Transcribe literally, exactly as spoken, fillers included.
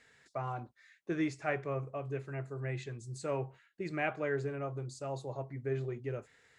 respond to these type of, of different informations. And so these map layers in and of themselves will help you visually get a